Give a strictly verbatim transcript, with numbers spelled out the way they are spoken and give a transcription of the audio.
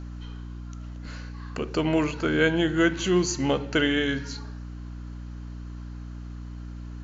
потому что я не хочу смотреть